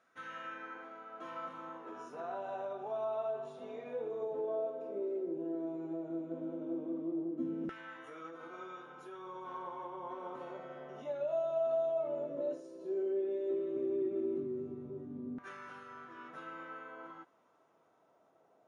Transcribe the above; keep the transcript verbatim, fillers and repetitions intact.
As I watch you walking round the door, you're a mystery.